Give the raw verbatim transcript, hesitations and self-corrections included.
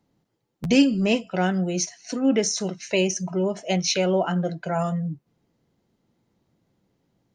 They make runways through the surface growth and shallow underground.